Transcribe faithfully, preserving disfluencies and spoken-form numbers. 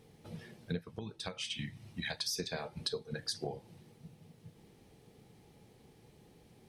And if a bullet touched you, you had to sit out until the next war.